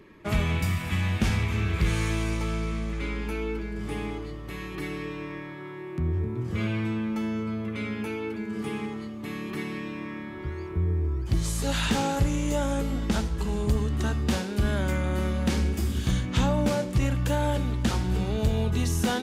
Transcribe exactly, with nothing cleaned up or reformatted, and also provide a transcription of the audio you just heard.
Seharian aku tak tenang, khawatirkan kamu di sana.